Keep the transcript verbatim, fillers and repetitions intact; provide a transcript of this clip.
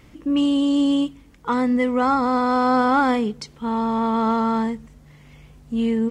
me on the right path. You